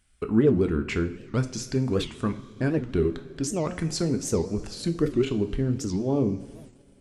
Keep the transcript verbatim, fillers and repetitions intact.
But real literature, as distinguished from anecdote, does not concern itself with superficial appearances alone.